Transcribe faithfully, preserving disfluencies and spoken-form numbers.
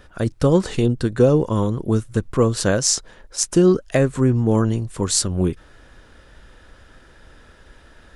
I told him to go on with the process still every morning for some weeks.